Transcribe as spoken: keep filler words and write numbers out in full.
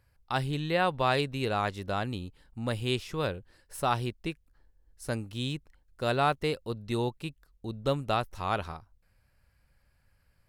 Ahilya by the राजधानी महेश्वर साहित्यक, संगीत, कला ते औद्योगिक उद्यम दा थाह्‌र हा।